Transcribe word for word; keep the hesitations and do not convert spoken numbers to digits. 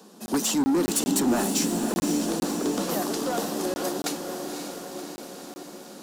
with humidity to match.